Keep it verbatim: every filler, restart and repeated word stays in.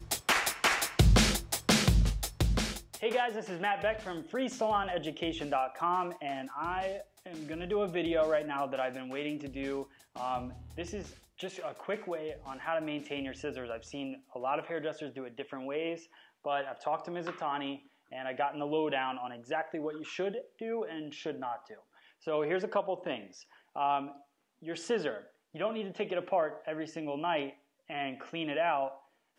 Hey guys, this is Matt Beck from free salon education dot com, and I am gonna do a video right now that I've been waiting to do. Um, this is just a quick way on how to maintain your scissors. I've seen a lot of hairdressers do it different ways, but I've talked to Mizutani and I've gotten the lowdown on exactly what you should do and should not do. So here's a couple things. Um, your scissor, you don't need to take it apart every single night and clean it out